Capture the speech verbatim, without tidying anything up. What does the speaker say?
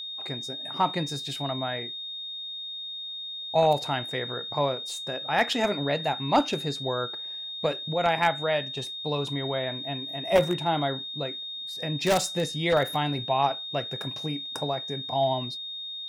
Hopkins. Hopkins is just one of my all-time favorite poets that I actually haven't read that much of his work, but what I have read just blows me away. And, and, and every time I like, and just this year, I finally bought like the complete collected poems.